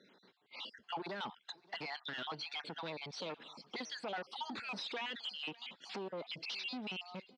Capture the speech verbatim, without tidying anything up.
No, we don't. Again, biology gets in the way. And so this is our foolproof strategy for achieving